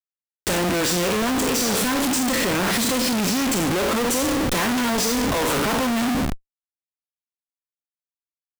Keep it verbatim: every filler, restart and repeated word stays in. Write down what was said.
Tuinbeurs Nederland is al vijfentwintig jaar gespecialiseerd in blokhutten, tuinhuizen, overkappingen,